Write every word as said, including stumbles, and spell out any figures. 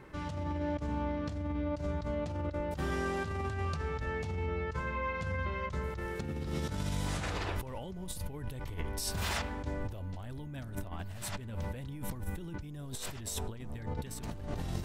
For almost four decades, the Milo Marathon has been a venue for Filipinos to display their discipline,